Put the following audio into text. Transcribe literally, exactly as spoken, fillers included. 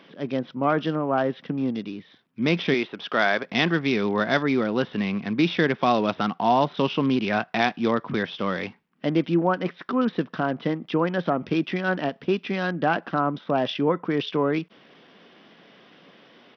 against marginalized communities. Make sure you subscribe and review wherever you are listening, and be sure to follow us on all social media at Your Queer Story. And if you want exclusive content, join us on Patreon at patreon.com slash yourqueerstory.